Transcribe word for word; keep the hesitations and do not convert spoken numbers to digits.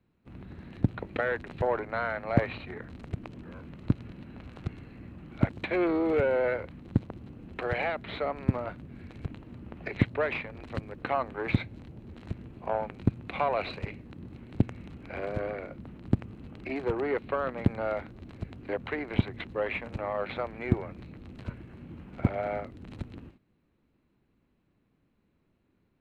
compared to forty-nine last year. Uh, two, uh, perhaps some uh, expression from the Congress on policy, uh, either reaffirming uh, their previous expression or some new one. Uh,